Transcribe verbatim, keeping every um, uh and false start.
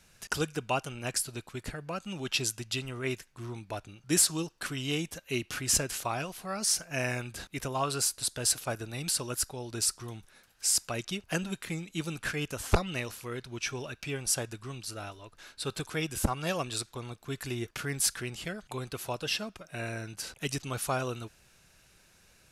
Click the button next to the Quick Hair button, which is the Generate Groom button. This will create a preset file for us, and it allows us to specify the name. So let's call this groom Spiky, and we can even create a thumbnail for it, which will appear inside the groom's dialog. So to create the thumbnail, I'm just going to quickly print screen here, go into Photoshop and edit my file in the